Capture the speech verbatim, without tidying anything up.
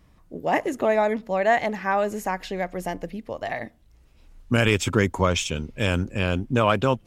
what is going on in Florida and how does this actually represent the people there? Maddie, it's a great question. And and no, I don't